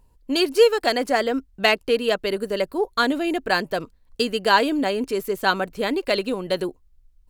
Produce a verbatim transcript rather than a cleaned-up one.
నిర్జీవ కణజాలం బ్యాక్టీరియా పెరుగుదలకు అనువైన ప్రాంతం, ఇది గాయం నయం చేసే సామర్థ్యాన్ని కలిగి ఉండదు.